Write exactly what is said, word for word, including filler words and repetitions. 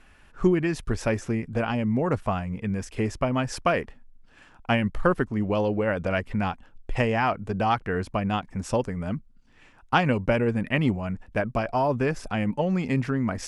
who it is precisely that I am mortifying in this case by my spite. I am perfectly well aware that I cannot pay out the doctors by not consulting them. I know better than anyone that by all this I am only injuring my